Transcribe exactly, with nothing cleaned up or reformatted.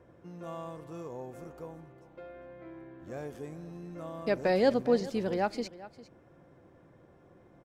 Naar de overkant. Jij ging naar. Ik heb uh, heel veel positieve reacties.